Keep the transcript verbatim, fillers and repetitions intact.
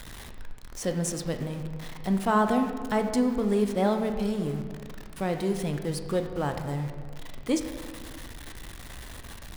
said Missus Whitney. "And, Father, I do believe they'll repay you, for I do think there's good blood there. These